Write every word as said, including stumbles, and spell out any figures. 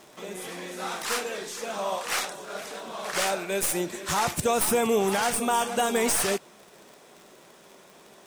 در رسین هفت آسمون از مقدمش